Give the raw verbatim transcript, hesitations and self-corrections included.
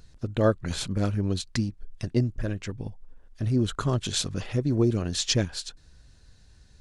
The darkness about him was deep and impenetrable, and he was conscious of a heavy weight on his chest.